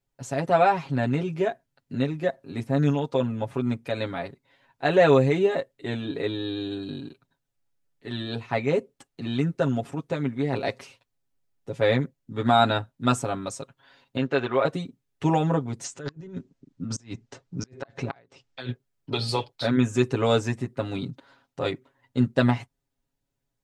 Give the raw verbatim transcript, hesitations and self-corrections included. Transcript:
ساعتها بقى احنا نلجأ نلجأ لتاني نقطة المفروض نتكلم عليها، ألا وهي ال ال الحاجات اللي انت المفروض تعمل بيها الأكل. انت فاهم؟ بمعنى مثلا مثلا انت دلوقتي طول عمرك بتستخدم زيت زيت أكل عادي. حلو. بالظبط. فاهم؟ الزيت اللي هو زيت التموين. طيب انت